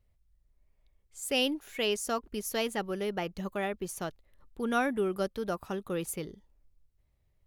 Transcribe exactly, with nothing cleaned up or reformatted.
Saint ফ্ৰেইছক পিছুৱাই যাবলৈ বাধ্য কৰাৰ পিছত পুনৰ দুৰ্গটো দখল কৰিছিল।